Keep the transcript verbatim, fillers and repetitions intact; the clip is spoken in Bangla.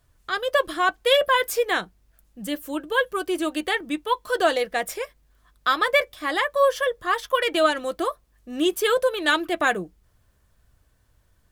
আমি তো ভাবতেই পারছি না যে ফুটবল প্রতিযোগিতার বিপক্ষ দলের কাছে আমাদের খেলার কৌশল ফাঁস করে দেওয়ার মতো নীচেও তুমি নামতে পারো!